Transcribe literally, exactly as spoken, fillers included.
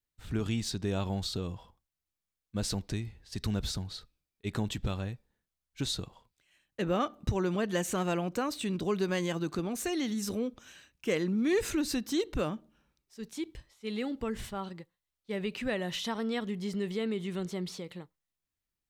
fleurissent des harengs sores. Ma santé, c'est ton absence. Et quand tu parais, je sors. Eh ben, pour le mois de la Saint-Valentin, c'est une drôle de manière de commencer, les liserons. Quel mufle, ce type ! Ce type, c'est Léon Paul Fargue, qui a vécu à la charnière du dix-neuvième et du vingtième siècle.